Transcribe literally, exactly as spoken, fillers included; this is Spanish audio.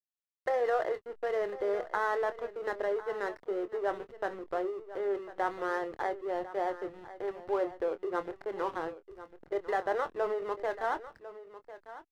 pero es diferente a la cocina tradicional que, digamos, está en mi país. El tamal allá se hace envuelto, digamos, que en hojas de plátano, lo mismo que acá, lo mismo que acá.